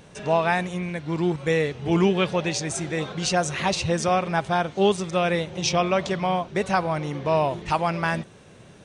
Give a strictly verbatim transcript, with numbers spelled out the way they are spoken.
واقعا این گروه به بلوغ خودش رسیده، بیش از هشت هزار نفر عضو داره. انشالله که ما بتوانیم با توانمند